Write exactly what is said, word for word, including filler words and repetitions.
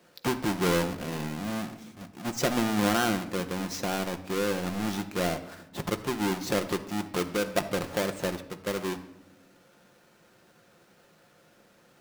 Tutti, eh, iniziamo ignorante a pensare che la musica, soprattutto di un certo tipo, debba per forza rispettare dei